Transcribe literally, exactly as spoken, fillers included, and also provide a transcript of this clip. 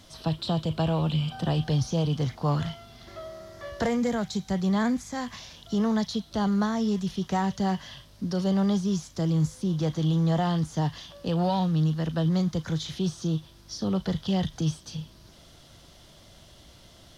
sfacciate parole tra i pensieri del cuore. Prenderò cittadinanza in una città mai edificata, dove non esista l'insidia dell'ignoranza e uomini verbalmente crocifissi solo perché artisti.